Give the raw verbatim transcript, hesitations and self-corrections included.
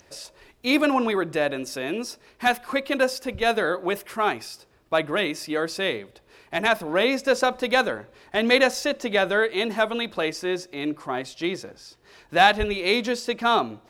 even when we were dead in sins, hath quickened us together with Christ. By grace ye are saved, and hath raised us up together, and made us sit together in heavenly places in Christ Jesus, that in the ages to come